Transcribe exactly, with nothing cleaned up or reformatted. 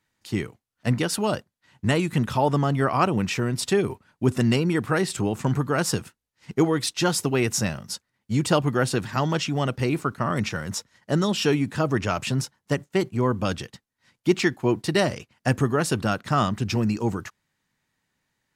Q. And guess what? Now you can call them on your auto insurance too with the Name Your Price tool from Progressive. It works just the way it sounds. You tell Progressive how much you want to pay for car insurance, and they'll show you coverage options that fit your budget. Get your quote today at progressive dot com to join the over.